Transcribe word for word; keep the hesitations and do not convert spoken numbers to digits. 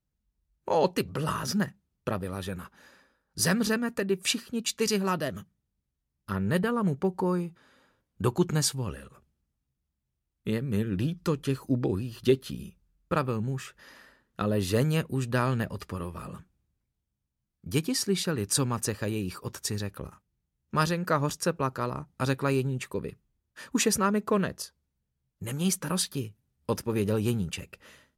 O, ty blázne, pravila žena. Zemřeme tedy všichni čtyři hladem. A nedala mu pokoj, dokud nesvolil. Je mi líto těch ubohých dětí, pravil muž, ale ženě už dál neodporoval. Děti slyšeli, co Macecha jejich otci řekla. Mařenka hořce plakala a řekla Jeníčkovi. Už je s námi konec. Neměj starosti, odpověděl Jeníček.